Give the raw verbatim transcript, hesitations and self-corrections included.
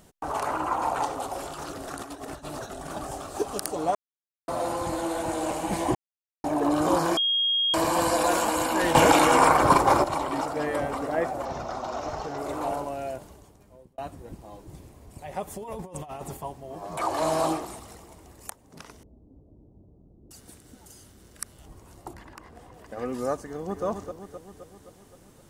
Hij had voor ook wat water, valt me op. Ja, maar dat doet het hartstikke goed, toch?